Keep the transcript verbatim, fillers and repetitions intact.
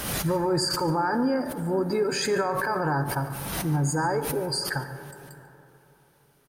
V vojskovanje vodijo široka vrata, nazaj ozka.